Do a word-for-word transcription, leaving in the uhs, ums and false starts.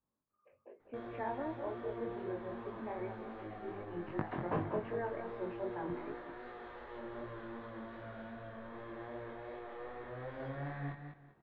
His travels also revealed the similarities between the regions across cultural and social boundaries.